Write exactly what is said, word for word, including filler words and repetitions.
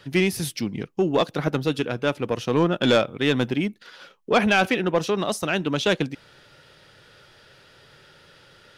فينيسيوس جونيور هو اكثر حدا مسجل اهداف لبرشلونه لريال مدريد، واحنا عارفين انه برشلونه اصلا عنده مشاكل دي